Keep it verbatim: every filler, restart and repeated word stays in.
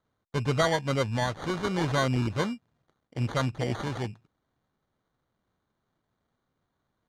The development of Marxism is uneven. In some cases it